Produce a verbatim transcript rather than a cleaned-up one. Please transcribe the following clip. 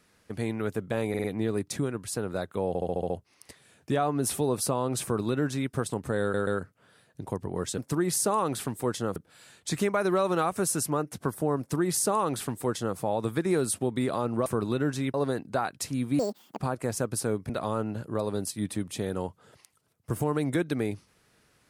campaign with a bang at nearly two hundred percent of that goal. The album is full of songs for liturgy, personal prayer, and corporate worship. Three songs from Fortunate. She came by the Relevant office this month to perform three songs from Fortunate Fall. The videos will be on for liturgy, relevant dot t v, a podcast episode on Relevant's YouTube channel. Performing Good to Me.